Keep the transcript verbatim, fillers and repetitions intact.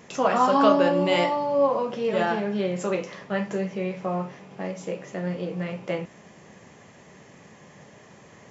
so I circled the net. Oh, okay, yeah. okay, okay. So wait, one, two, three, four, five, six, seven, eight, nine, ten.